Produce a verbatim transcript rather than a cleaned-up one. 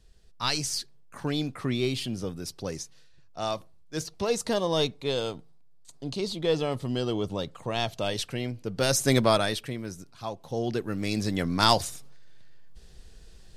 ice cream creations of this place. Uh, this place kind of like, uh, in case you guys aren't familiar with like craft ice cream, the best thing about ice cream is how cold it remains in your mouth.